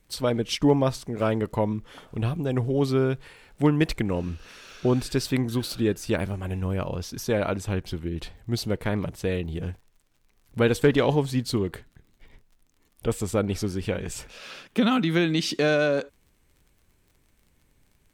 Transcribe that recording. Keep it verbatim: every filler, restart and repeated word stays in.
zwei mit Sturmmasken reingekommen und haben deine Hose wohl mitgenommen. Und deswegen suchst du dir jetzt hier einfach mal eine neue aus. Ist ja alles halb so wild. Müssen wir keinem erzählen hier. Weil das fällt ja auch auf sie zurück. Dass das dann nicht so sicher ist. Genau, die will nicht, äh,